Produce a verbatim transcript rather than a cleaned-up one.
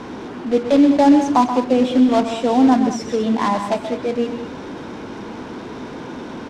Whittington's occupation was shown on the screen as Secretary